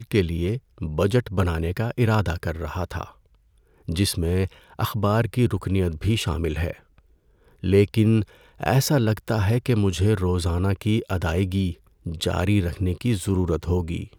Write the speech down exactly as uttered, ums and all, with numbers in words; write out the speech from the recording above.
کے لیے بجٹ بنانے کا ارادہ کر رہا تھا جس میں اخبار کی رکنیت بھی شامل ہے، لیکن ایسا لگتا ہے کہ مجھے روزانہ کی ادائیگی جاری رکھنے کی ضرورت ہوگی۔